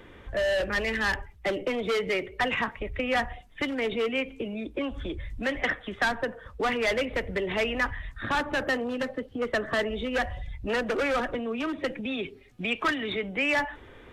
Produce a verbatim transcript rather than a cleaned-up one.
معناها الإنجازات الحقيقية في المجالات اللي أنت من اختصاصك، وهي ليست بالهينة، خاصة ملف السياسة الخارجية ندعوه أنه يمسك به بكل جدية.